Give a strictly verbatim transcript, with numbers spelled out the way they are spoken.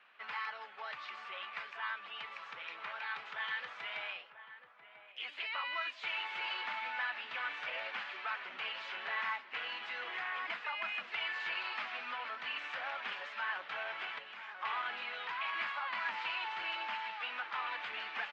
No matter what you say, cause I'm here to say what I'm trying to say. Is if I was Jay-Z, you'd be my Beyonce. We could rock the nation like they do. And if I was Da Vinci, you'd be Mona Lisa. Leave a smile perfectly on you. And if I was James Dean, you could be my Audrey.